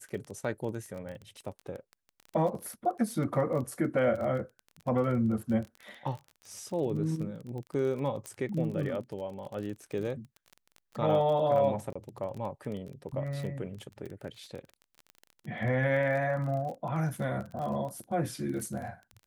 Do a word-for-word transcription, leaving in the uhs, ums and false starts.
つけると最高ですよね、引き立って。あ、スパイスかつけてあ食べれるんですね。あ、そうですね。僕、まあ、漬け込んだり、あとは、まあ、味付けで、ガラ、ガラムマサラとか、まあ、クミンとか、シンプルにちょっと入れたりして。へえ、もう、あれですね。あの、スパイシーですね。